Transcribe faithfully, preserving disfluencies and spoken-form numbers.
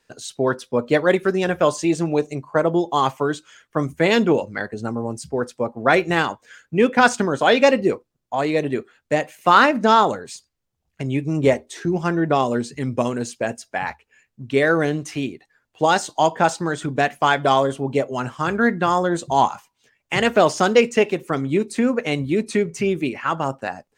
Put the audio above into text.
Sportsbook. Get ready for the N F L season with incredible offers from FanDuel, America's number one sportsbook right now. New customers, all you got to do, all you got to do, bet five dollars and you can get two hundred dollars in bonus bets back, guaranteed. Plus, all customers who bet five dollars will get one hundred dollars off N F L Sunday Ticket from YouTube and YouTube T V. How about that?